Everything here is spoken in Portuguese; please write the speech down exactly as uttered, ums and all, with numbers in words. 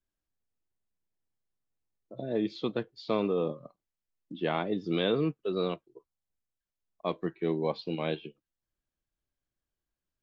É isso da questão do, de AIDS mesmo, por exemplo. Ah, porque eu gosto mais de.